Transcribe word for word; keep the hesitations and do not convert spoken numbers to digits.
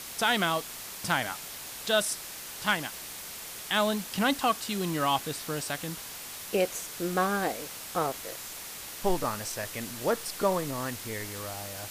Timeout. Timeout. Just timeout. Alan, can I talk to you in your office for a second? It's my office. Hold on a second. What's going on here, Uriah?